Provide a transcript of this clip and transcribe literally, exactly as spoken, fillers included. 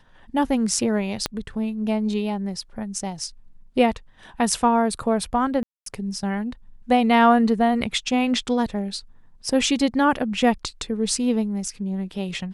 Nothing serious between Genji and this princess. Yet, as far as correspondence is concerned, they now and then exchanged letters, so she did not object to receiving this communication.